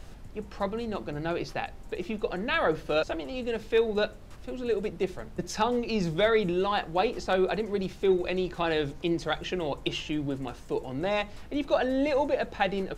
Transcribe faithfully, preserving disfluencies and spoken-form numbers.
you're probably not going to notice that. But if you've got a narrow foot, something that you're going to feel that feels a little bit different. The tongue is very lightweight, so I didn't really feel any kind of interaction or issue with my foot on there. And you've got a little bit of padding